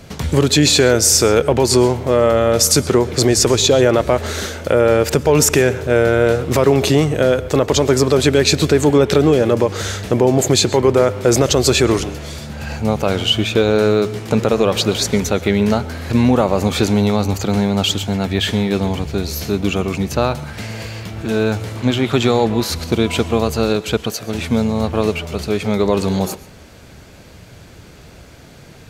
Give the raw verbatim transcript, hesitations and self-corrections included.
Wróciliście z obozu z Cypru, z miejscowości Ayia Napa, w te polskie warunki. To na początek zapytam Ciebie, jak się tutaj w ogóle trenuje, no bo, no bo umówmy się, pogoda znacząco się różni. No tak, rzeczywiście temperatura przede wszystkim całkiem inna. Murawa znów się zmieniła, znów trenujemy na sztucznej nawierzchni, wiadomo, że to jest duża różnica. Jeżeli chodzi o obóz, który przeprowadzaliśmy, no naprawdę przepracowaliśmy go bardzo mocno.